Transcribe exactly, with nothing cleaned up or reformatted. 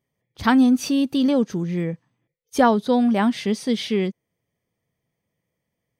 常年期第六主日，教宗良十四世